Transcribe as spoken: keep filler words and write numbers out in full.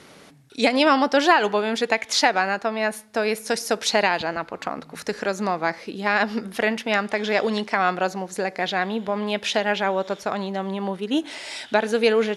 Ja nie mam o to żalu, bo wiem, że tak trzeba, natomiast to jest coś, co przeraża na początku w tych rozmowach. Ja wręcz miałam tak, że ja unikałam rozmów z lekarzami, bo mnie przerażało to, co oni do mnie mówili. Bardzo wielu rzeczy